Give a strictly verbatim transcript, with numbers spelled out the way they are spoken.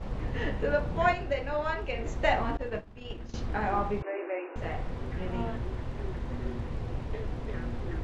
To the point that no one can step onto the beach. I'll be very, very sad. Really.